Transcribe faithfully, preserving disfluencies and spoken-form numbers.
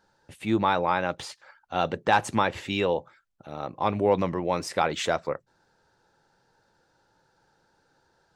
a few of my lineups, uh, but that's my feel um, on world number one, Scotty Scheffler.